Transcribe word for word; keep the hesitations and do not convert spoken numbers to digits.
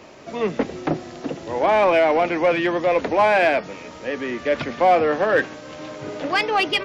Hmm. For a while there, I wondered whether you were going to blab and maybe get your father hurt. When do I get